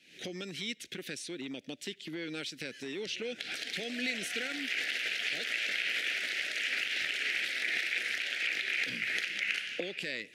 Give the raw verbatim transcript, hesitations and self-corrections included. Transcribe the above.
Velkommen hit, professor i matematikk ved Universitetet i Oslo, Tom Lindstrøm. Takk. Ok.